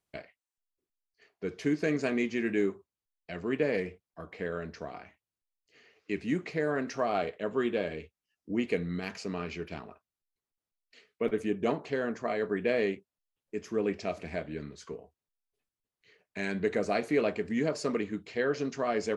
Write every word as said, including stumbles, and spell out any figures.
Okay. The two things I need you to do every day are care and try. If you care and try every day, we can maximize your talent. But if you don't care and try every day, it's really tough to have you in the school. And because I feel like if you have somebody who cares and tries